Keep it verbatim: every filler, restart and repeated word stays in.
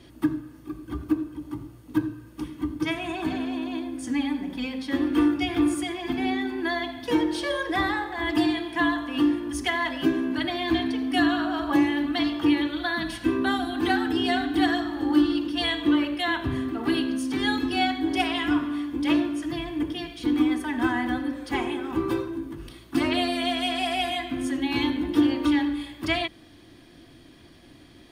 Dancing in the kitchen, dancing in the kitchen again. Coffee, biscotti, banana to go, and making lunch. Oh, do-de-o-do. We can't wake up, but we can still get down. Dancing in the kitchen is our night on the town. Dancing in the kitchen, dancing.